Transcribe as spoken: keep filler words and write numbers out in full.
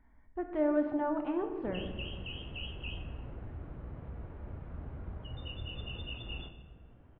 But there was no answer.